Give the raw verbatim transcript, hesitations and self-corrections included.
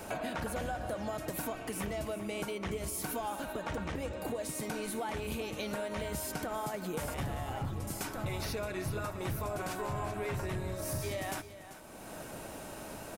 Cause a lot of motherfuckers never made it this far. But the big question is why you hating on this star, yeah. And shorties love me for the wrong reasons, yeah.